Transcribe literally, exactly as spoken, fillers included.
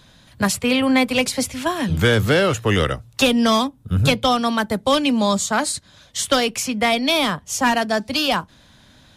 να στείλουν τη λέξη φεστιβάλ. Βεβαίως, πολύ ωραίο. Κενό mm-hmm. και το ονοματεπώνυμό σας στο εξήντα εννέα σαράντα τρία